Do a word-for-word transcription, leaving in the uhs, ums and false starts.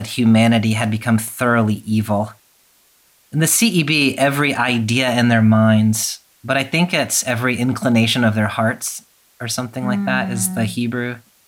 humanity had become thoroughly evil. In the C E B, every idea in their minds, but I think it's every inclination of their hearts or something like mm. that is the Hebrew